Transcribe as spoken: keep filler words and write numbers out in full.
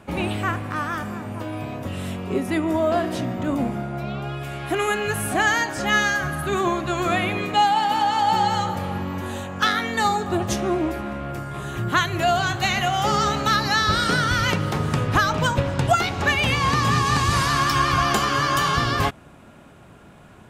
Is it what you do? And when the sun shines through the rainbow, I know the truth. I know that all my life I will wait for you.